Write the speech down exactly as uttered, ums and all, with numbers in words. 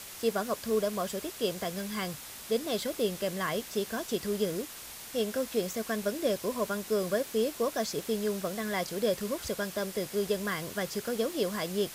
Chị Võ Ngọc Thu đã mở sổ tiết kiệm tại ngân hàng. Đến nay số tiền kèm lãi chỉ có chị Thu giữ. Hiện câu chuyện xoay quanh vấn đề của Hồ Văn Cường với phía cố ca sĩ Phi Nhung vẫn đang là chủ đề thu hút sự quan tâm từ cư dân mạng và chưa có dấu hiệu hạ nhiệt.